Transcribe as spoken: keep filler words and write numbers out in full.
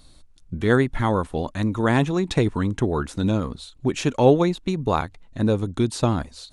Very powerful and gradually tapering towards the nose, which should always be black and of a good size.